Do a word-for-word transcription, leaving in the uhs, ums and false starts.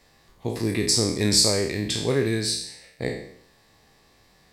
hopefully get some insight into what it is. Hey,